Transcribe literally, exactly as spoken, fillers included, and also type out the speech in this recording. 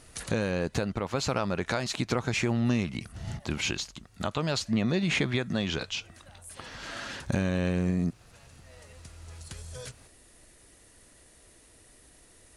ten profesor amerykański trochę się myli tym wszystkim. Natomiast nie myli się w jednej rzeczy.